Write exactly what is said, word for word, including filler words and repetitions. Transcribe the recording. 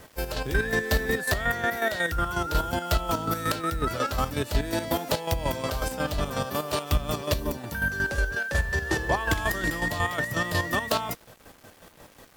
E segue Andrômeda pra mexer com o coração. Palavras não bastam, não dá